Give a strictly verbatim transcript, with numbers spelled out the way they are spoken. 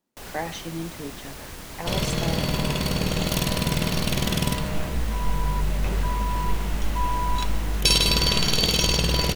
crashing into each other. Alice thought,